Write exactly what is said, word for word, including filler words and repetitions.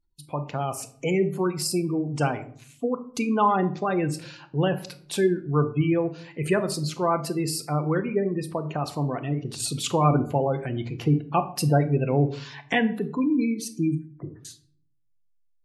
podcast every single day. forty-nine players left to reveal. If you haven't subscribed to this, uh, where are you getting this podcast from right now? You can just subscribe and follow, and you can keep up to date with it all. And the good news is this.